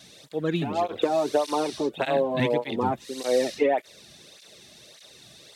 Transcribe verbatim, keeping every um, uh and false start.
pomeriggio. Ciao, ciao, ciao Marco, ciao eh, Massimo e, e a